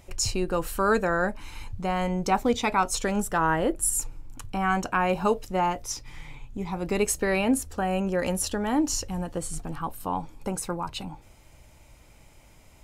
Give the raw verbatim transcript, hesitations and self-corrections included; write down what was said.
To go further, then definitely check out Strings Guides. And I hope that you have a good experience playing your instrument and that this has been helpful. Thanks for watching.